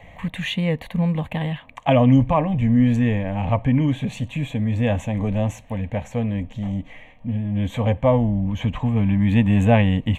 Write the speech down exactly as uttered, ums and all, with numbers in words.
touché tout au long de leur carrière. Alors nous parlons du musée. Rappelez-nous où se situe ce musée à Saint-Gaudens pour les personnes qui ne sauraient pas où se trouve le musée des Arts et, et